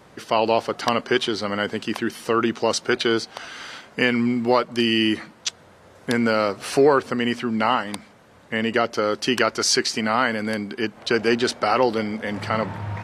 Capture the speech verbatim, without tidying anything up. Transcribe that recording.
He fouled off a ton of pitches. I mean, I think he threw thirty plus pitches. In what the in the fourth, I mean, he threw nine, and he got to T got to sixty-nine, and then it they just battled and, and kind of